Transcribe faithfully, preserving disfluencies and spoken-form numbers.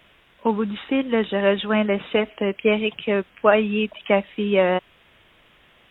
Au bout du fil, je rejoins le chef Pierrick Poirier du Café euh,